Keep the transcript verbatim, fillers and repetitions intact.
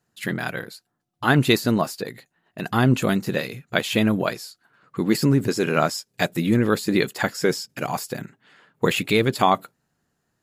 History Matters. I'm Jason Lustig, and I'm joined today by Shana Weiss, who recently visited us at the University of Texas at Austin, where she gave a talk